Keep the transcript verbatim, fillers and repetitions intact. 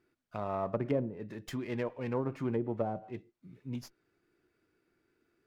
Uh, but again, it, to in, in order to enable that, it needs